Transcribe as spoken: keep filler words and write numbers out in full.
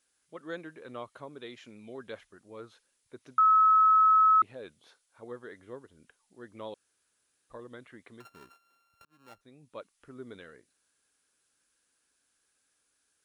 What rendered an accommodation more desperate was that the heads, however exorbitant, were acknowledged parliamentary commissioners to do nothing but preliminaries.